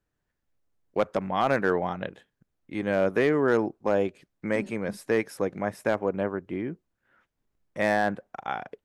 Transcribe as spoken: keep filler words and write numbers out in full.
what the monitor wanted. You know, they were like making mistakes like my staff would never do. And I,